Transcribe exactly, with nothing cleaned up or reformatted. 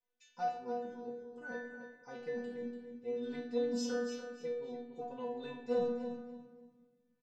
Alphabet will, great. I can create a LinkedIn search. It will open up LinkedIn.